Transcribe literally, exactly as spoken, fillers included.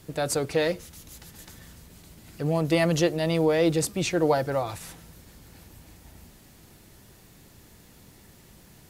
if that's okay. It won't damage it in any way, just be sure to wipe it off.